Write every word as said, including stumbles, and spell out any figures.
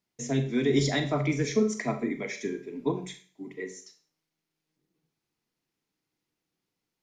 Deshalb würde ich einfach diese Schutzkappe überstülpen und gut ist.